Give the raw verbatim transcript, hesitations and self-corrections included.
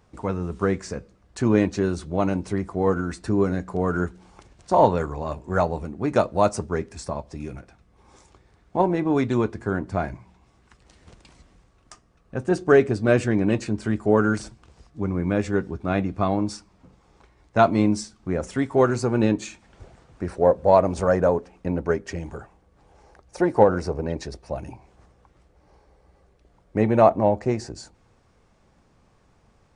Whether the brake's at two inches, one and three quarters, two and a quarter, it's all irrelevant. We got lots of brake to stop the unit. Well, maybe we do at the current time. If this brake is measuring an inch and three quarters, when we measure it with ninety pounds, that means we have three quarters of an inch before it bottoms right out in the brake chamber. Three quarters of an inch is plenty. Maybe not in all cases.